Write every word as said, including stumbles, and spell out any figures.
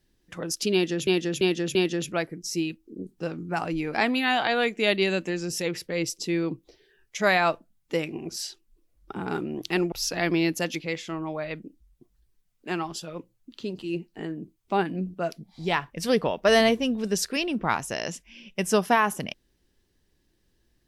towards teenagers, teenagers, teenagers, teenagers, but I could see the value. I mean, I, I like the idea that there's a safe space to try out things. Um, and I mean, it's educational in a way and also kinky and fun, but yeah, it's really cool. But then I think with the screening process, it's so fascinating.